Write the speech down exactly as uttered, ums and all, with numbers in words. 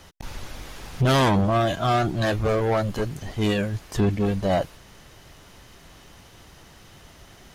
No, my aunt never wanted her to do that.